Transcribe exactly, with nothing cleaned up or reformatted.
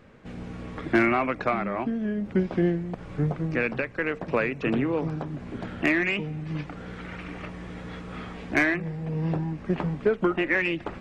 and an avocado. Get a decorative plate, and you will... Ernie? Aaron? Yes, Bert. Hey, Ernie.